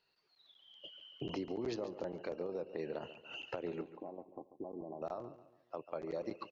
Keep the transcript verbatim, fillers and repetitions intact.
Dibuix del trencador de pedra per il·lustrar l'especial de Nadal al periòdic